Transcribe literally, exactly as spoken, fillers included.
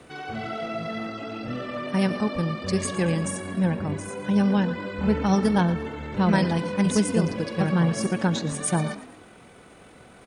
I am open to experience miracles. I am one with all the love, power, my life and is filled with of my superconscious self.